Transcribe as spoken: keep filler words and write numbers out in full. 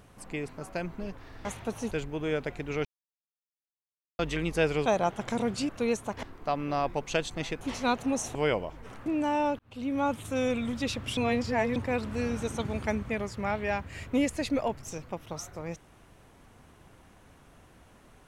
Jest następny. Specyf- też buduje takie dużo. Dzielnica jest roz... taka rodzina, tu jest taka. Tam na Poprzecznej się atmosfera wojowa. Na klimat ludzie się przyłączają, każdy ze sobą chętnie rozmawia. Nie jesteśmy obcy po prostu.